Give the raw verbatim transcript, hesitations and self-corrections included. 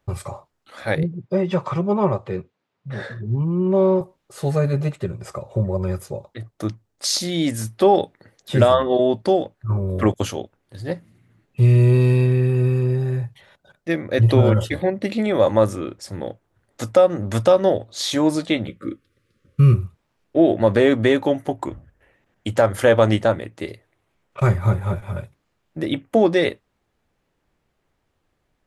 なんですか？はい。え、えじゃあカルボナーラって、ど、どんな素材でできてるんですか？本場のやつは。えっと、チーズとチーズ。卵黄と黒の、胡椒ですね。へえ、で、えっ勉強になりと、基ました。本的にはまず、その、豚、豚の塩漬け肉うん。を、まあ、ベー、ベーコンっぽく炒め、フライパンで炒めて、はいはいはいはい。で、一方で、